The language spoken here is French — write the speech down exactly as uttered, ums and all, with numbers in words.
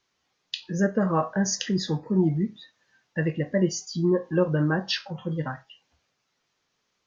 Zatara inscrit son premier but avec la Palestine lors d'un match contre l'Irak.